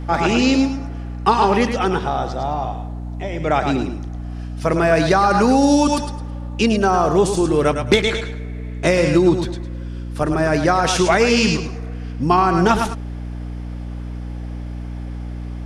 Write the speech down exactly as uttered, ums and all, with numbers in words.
इब्राहीम अरिद अन हाज़ा, ए इब्राहीम फरमाया या लूत इन्ना रुसुल रब्बिक, ए लूत फरमाया या शुआइब मा नफ